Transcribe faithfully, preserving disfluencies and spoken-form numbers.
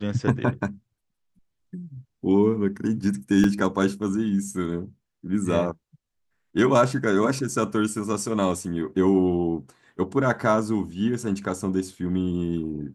influência dele. Pô, não acredito que tem gente capaz de fazer isso, né? É. Bizarro. Eu acho, cara, eu acho esse ator sensacional, assim, eu, eu, eu por acaso vi essa indicação desse filme